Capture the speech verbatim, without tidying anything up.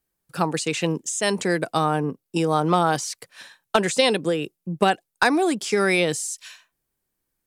conversation centered on Elon Musk, understandably. But I'm really curious,